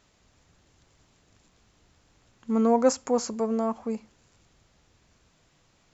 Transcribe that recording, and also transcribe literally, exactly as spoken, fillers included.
много способов нахуй